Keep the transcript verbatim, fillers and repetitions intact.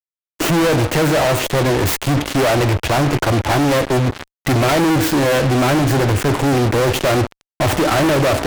für die These-Aufstellung, es gibt hier eine geplante Kampagne, um die Meinungs-, die Meinungs- der Bevölkerung in Deutschland auf die eine oder auf